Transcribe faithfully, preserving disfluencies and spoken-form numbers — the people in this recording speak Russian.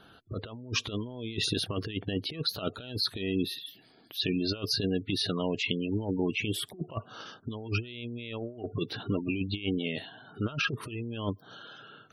Потому что, ну, если смотреть на текст, аккаидская цивилизация написана очень немного, очень скупо, но уже имея опыт наблюдения наших времен,